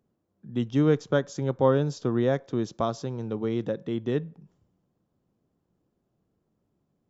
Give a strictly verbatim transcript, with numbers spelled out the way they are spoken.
did you expect Singaporeans to react to his passing in the way that they did